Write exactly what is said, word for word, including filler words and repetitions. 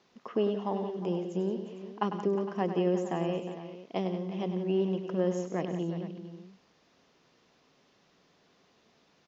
Kui Hong Daisy, Abdul Kadir Said, and Henry Nicholas Ridley.